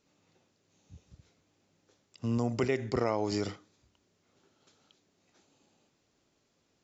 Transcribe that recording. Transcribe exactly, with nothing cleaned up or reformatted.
ну блять браузер